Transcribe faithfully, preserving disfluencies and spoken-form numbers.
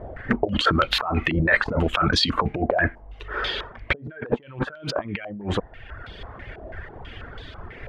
Ultimate Fun, the next level fantasy football game. Please note the general terms and game rules.